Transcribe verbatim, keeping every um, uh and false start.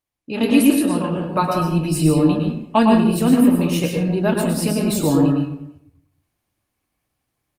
I registri sono raggruppati in divisioni, ogni divisione fornisce un diverso insieme di suoni.